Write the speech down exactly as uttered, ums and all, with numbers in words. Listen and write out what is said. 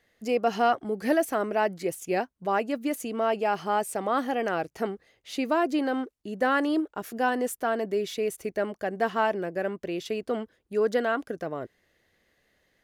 औरङ्गजेबः मुघलसाम्राज्यस्य वायव्यसीमायाः समाहरणार्थं शिवाजिनं इदानीं अऴ्घानिस्तानदेशे स्थितं कन्दहार् नगरं प्रेषयितुं योजनां कृतवान्।